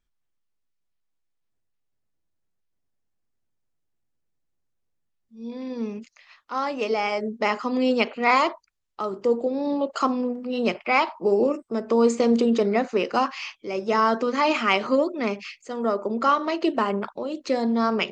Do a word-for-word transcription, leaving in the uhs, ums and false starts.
Ừm. Ơ, vậy là bà không nghe nhạc rap. Ừ, tôi cũng không nghe nhạc rap. Bữa mà tôi xem chương trình Rap Việt á là do tôi thấy hài hước nè, xong rồi cũng có mấy cái bài nổi trên ờ, mạng